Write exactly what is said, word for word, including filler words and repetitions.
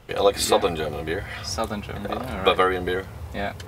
Yeah, like a Southern yeah. German beer. Southern German beer, uh, right. Bavarian beer. Yeah.